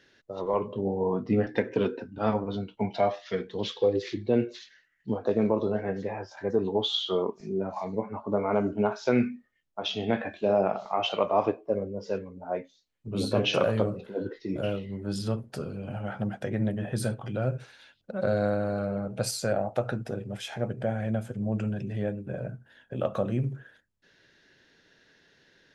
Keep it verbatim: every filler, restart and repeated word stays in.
فبرضه دي محتاج ترتب لها، ولازم تكون بتعرف تغوص كويس جدا. محتاجين برضه إن إحنا نجهز حاجات الغوص، لو هنروح ناخدها معانا من هنا أحسن، عشان هناك هتلاقي عشر أضعاف التمن مثلا ولا حاجة، ما كانش بالظبط، أكتر من أيوه. كده آه، بكتير. بالظبط، آه، احنا محتاجين نجهزها كلها. آه، بس أعتقد ما فيش حاجة بتباع هنا في المدن اللي هي ال- الأقاليم.